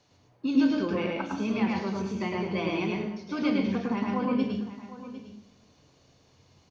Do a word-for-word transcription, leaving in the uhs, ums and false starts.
Il dottore, assieme al suo assistente Daniel, studia nel frattempo le vite.